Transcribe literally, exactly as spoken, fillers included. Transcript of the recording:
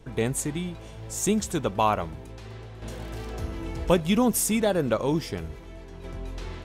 density sinks to the bottom. But you don't see that in the ocean.